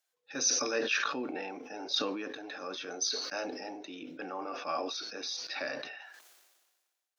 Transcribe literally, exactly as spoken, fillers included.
His alleged codename in Soviet intelligence and in the Venona files is Ted.